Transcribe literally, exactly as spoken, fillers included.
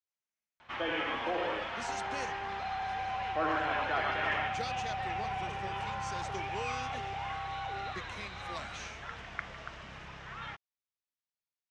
This is big. John chapter one verse fourteen says the Word became flesh.